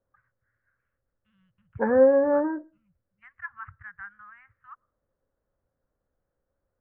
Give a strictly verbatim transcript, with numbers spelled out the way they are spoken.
Ah, Mientras vas tratando eso,